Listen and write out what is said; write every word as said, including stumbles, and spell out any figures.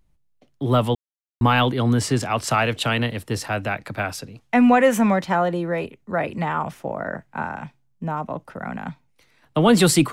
level mild illnesses outside of China if this had that capacity. And what is the mortality rate right now for uh, novel corona? The ones you'll see